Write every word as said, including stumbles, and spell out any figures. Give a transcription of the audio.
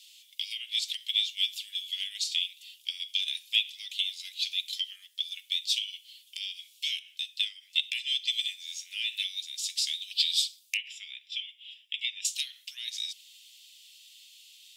a lot of these companies went through the virus thing, uh, but I think Lockheed has actually covered up a little bit too. Um, but the, um, the annual dividend is nine dollars and six cents, which is excellent. So again, the stock price is